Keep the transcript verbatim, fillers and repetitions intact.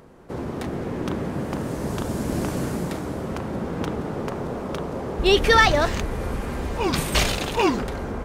行くわよ。